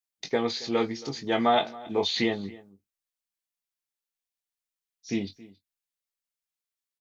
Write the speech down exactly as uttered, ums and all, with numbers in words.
que no sé si lo has visto, se llama Los cien. Sí,